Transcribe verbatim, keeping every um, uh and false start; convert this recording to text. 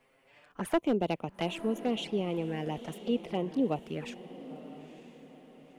A szakemberek a testmozgás hiánya mellett az étrend nyugatias